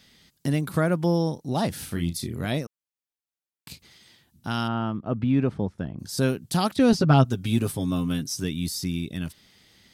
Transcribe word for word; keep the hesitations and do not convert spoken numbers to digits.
an incredible life for you two, right? Um, a beautiful thing. So talk to us about the beautiful moments that you see in a